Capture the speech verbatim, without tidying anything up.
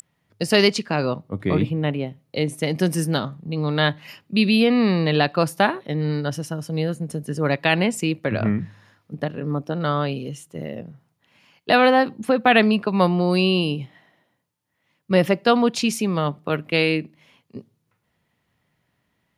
Soy de Chicago, okay. originaria. Este, entonces, no, ninguna. Viví en, en la costa, en los Estados Unidos, entonces huracanes, sí, pero uh-huh. un terremoto no. Y este, la verdad fue para mí como muy... Me afectó muchísimo porque